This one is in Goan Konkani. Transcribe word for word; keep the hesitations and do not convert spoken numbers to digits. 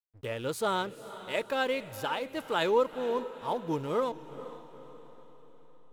डॅलसांत एकार एक जायते फ्लायओव्हर पळोवन हांव गोंदळ्ळों.